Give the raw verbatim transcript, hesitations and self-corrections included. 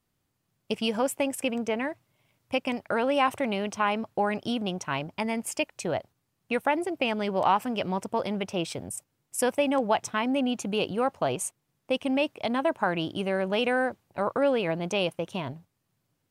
If you host Thanksgiving dinner, pick an early afternoon time or an evening time and then stick to it. Your friends and family will often get multiple invitations, so if they know what time they need to be at your place, they can make another party either later or earlier in the day if they can.